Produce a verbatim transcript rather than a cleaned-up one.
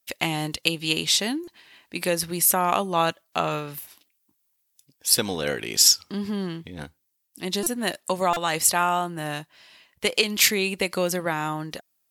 and aviation, because we saw a lot of similarities. Mm-hmm. Yeah. And just in the overall lifestyle and the the intrigue that goes around